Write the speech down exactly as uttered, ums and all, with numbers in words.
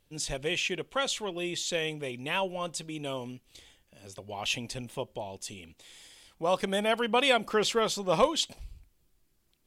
have issued a press release saying they now want to be known as the Washington Football Team. Welcome in, everybody. I'm Chris Russell, the host.